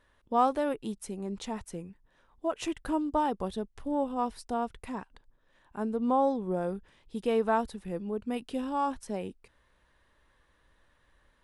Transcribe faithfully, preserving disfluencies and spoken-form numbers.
While they were eating and chatting, what should come by but a poor half-starved cat, and the mole row he gave out of him would make your heart ache.